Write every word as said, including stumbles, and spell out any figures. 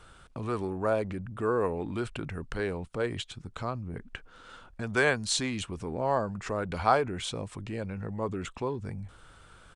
A little ragged girl lifted her pale face to the convict, and then, seized with alarm, tried to hide herself again in her mother's clothing.